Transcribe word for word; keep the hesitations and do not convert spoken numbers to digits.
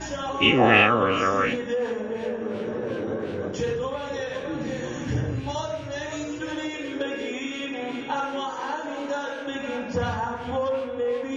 چطوره ما نمیتونیم بگیم اما همینقدر بگیم تحمل